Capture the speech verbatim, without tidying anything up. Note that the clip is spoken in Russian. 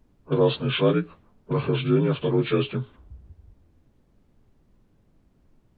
Красный шарик. Прохождение второй части.